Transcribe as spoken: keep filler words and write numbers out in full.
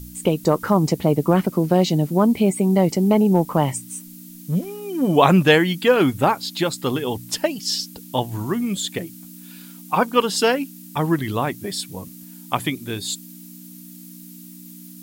Escape dot com to play the graphical version of One Piercing Note and many more quests. Ooh, and there you go. That's just a little taste of RuneScape. I've got to say, I really like this one. I think there's